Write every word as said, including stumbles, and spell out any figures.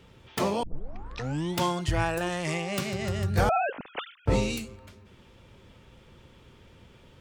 Oh, on dry land.